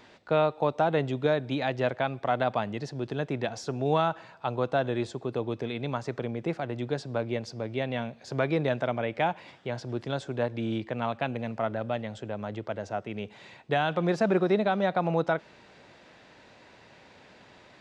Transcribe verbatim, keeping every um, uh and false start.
ke kota dan juga diajarkan peradaban. Jadi sebetulnya tidak semua anggota dari suku Togotil ini masih primitif, ada juga sebagian-sebagian yang sebagian di antara mereka yang sebetulnya sudah dikenalkan dengan peradaban yang sudah maju pada saat ini. Dan pemirsa, berikut ini kami akan memutar